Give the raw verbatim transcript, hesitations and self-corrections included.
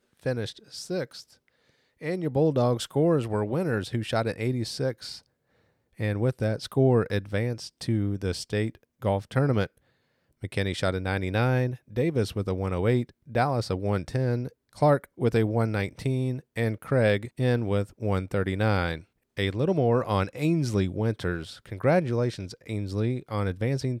finished sixth. And your Bulldog scores were winners, who shot at eighty-six. And with that score, advanced to the state golf tournament. McKinney shot a ninety-nine, Davis with a one oh eight, Dallas a one ten, Clark with a one nineteen, and Craig in with one thirty-nine. A little more on Ainsley Winters. Congratulations, Ainsley, on advancing